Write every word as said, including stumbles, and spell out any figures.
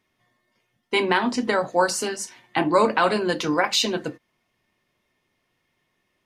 They mounted their horses and rode out in the direction of the